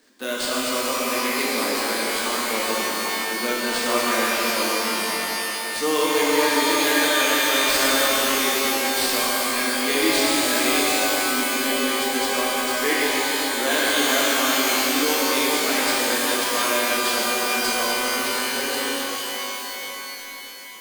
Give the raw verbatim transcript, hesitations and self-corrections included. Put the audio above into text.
the some sort of negative noise and it's not possible because the slot has been following. So when we are looking at the current noise sample, it's stop and clearly see the range of in which the stop is created, where we have zero point eight five seven as far as the